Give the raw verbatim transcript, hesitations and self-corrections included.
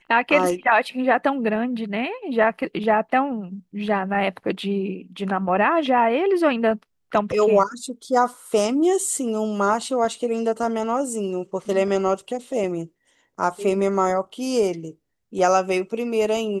Aqueles Ai, que eu acho que já tão grande, né? Já que- já tão já na época de, de namorar, já eles ou ainda tão eu pequenos? acho que a fêmea, sim, o macho, eu acho que ele ainda tá menorzinho, porque ele é menor do que a fêmea. A fêmea é maior que ele. E ela veio primeiro ainda.